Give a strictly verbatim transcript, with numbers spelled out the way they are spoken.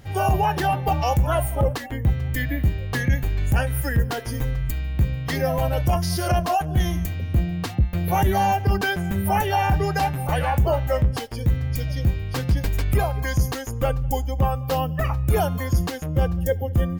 Go on your butt up, rough for diddy, diddy, diddy. Sign free magic. You don't wanna talk shit about me. Fire do this, fire do that, fire burn them, chichi, chichi, chichi. Can't disrespect, put you on down. Can't disrespect, keep putting